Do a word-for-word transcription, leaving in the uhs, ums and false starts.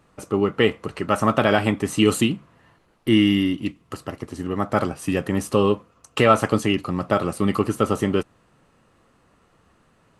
PvP, porque vas a matar a la gente sí o sí. Y, y, pues ¿para qué te sirve matarlas? Si ya tienes todo, ¿qué vas a conseguir con matarlas? Lo único que estás haciendo es